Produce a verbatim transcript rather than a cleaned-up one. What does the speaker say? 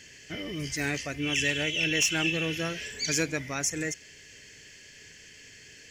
जहाँ फातिमा ज़हरा अलैहिस्सलाम का रोज़ा, हज़रत अब्बास